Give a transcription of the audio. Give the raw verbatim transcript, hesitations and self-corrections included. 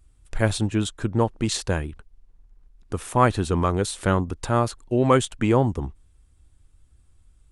Passengers could not be stayed. The fighters among us found the task almost beyond them.